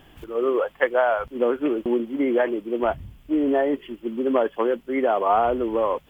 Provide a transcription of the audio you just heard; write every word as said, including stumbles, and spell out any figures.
ကျွန်တော်တို့အထက်ကပြည်တော်စုဝန်ကြီးတွေကနေပြီးတော့မှဒီနိုင်စီစဉ်ပြီးတော့မှဆောင်ရွက်ပေးတာပါလို့တော့